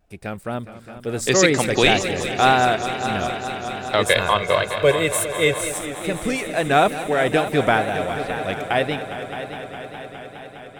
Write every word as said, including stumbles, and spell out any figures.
could come from. But the story is, it complete? Uh, no. Okay, ongoing. But it's it's complete enough where I don't feel bad that I watched it. Like I think